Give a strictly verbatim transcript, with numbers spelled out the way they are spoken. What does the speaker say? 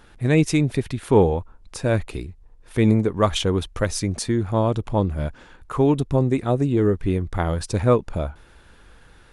In eighteen fifty-four, Turkey, feeling that Russia was pressing too hard upon her, called upon the other European powers to help her.